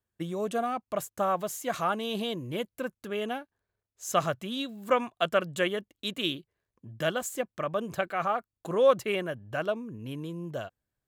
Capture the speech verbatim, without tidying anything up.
योजनाप्रस्तावस्य हानेः नेतृत्वेन सः तीव्रम् अतर्जयत् इति दलस्य प्रबन्धकः क्रोधेन दलं निनिन्द।